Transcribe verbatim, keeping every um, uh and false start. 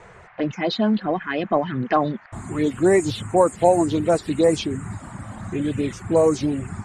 並且商討下一步行動。We agreed to support Poland's investigation into the explosion